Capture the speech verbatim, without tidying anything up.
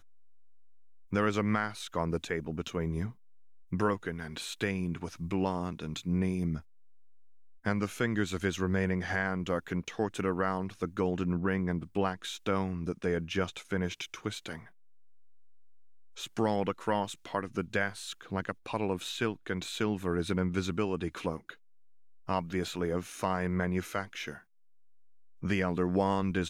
There is a mask on the table between you, broken and stained with blood and name, and the fingers of his remaining hand are contorted around the golden ring and black stone that they had just finished twisting. Sprawled across part of the desk like a puddle of silk and silver is an invisibility cloak, obviously of fine manufacture. The Elder Wand is